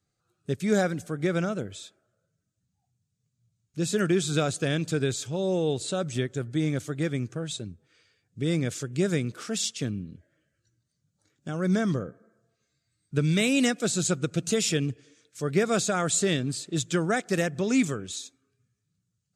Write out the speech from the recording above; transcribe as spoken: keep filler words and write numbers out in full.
if you haven't forgiven others? This introduces us then to this whole subject of being a forgiving person, being a forgiving Christian. Now remember, the main emphasis of the petition, forgive us our sins, is directed at believers.